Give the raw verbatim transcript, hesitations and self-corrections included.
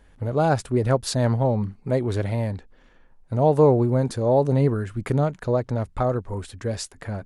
When at last we had helped Sam home, night was at hand, and although we went to all the neighbors, we could not collect enough powder post to dress the cut.